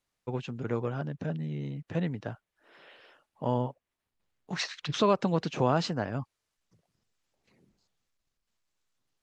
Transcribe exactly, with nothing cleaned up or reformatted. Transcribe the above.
그거 좀 노력을 하는 편이, 편입니다. 어, 혹시 독서 같은 것도 좋아하시나요?